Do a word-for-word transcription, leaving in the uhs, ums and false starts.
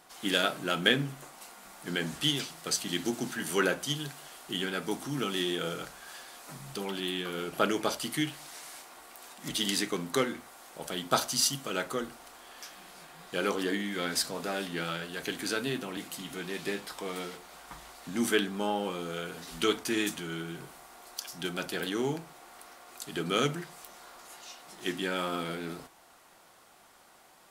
il a la même, et même pire, parce qu'il est beaucoup plus volatile, et il y en a beaucoup dans les, euh, dans les euh, panneaux particules, utilisés comme colle. Enfin, il participe à la colle. Et alors, il y a eu un scandale il y a, il y a quelques années, dans les, qui venait d'être euh, nouvellement euh, doté de, de matériaux et de meubles. Eh bien, euh,